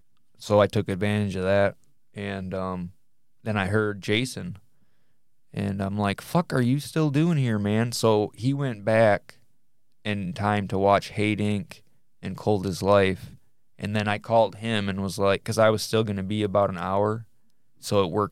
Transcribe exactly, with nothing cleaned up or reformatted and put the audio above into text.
so I took advantage of that. And um, then I heard Jason, and I'm like, fuck, are you still doing here, man? So he went back in time to watch Hate Incorporated and Cold as Life. And then I called him and was like, because I was still going to be about an hour, so it worked